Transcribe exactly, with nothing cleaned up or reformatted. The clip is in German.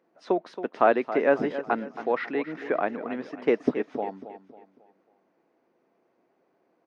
Zuggs beteiligte er sich an Vorschlägen für eine Universitätsreform.